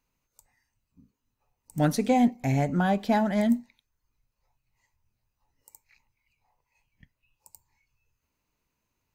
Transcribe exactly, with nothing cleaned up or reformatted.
Once again, add my account in.